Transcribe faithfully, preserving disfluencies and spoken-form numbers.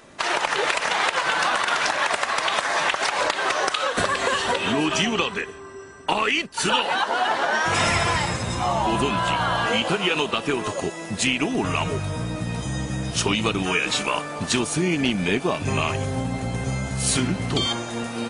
路地裏であいつらご存知イタリアの伊達男ジローラモ。ちょい悪親父は女性に目がない。すると